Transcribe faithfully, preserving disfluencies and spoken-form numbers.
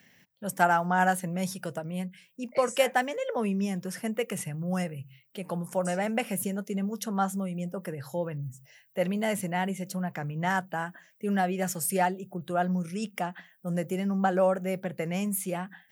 los tarahumaras en México también, y porque Exacto. también el movimiento es gente que se mueve, que conforme va envejeciendo tiene mucho más movimiento que de jóvenes. Termina de cenar y se echa una caminata, tiene una vida social y cultural muy rica, donde tienen un valor de pertenencia,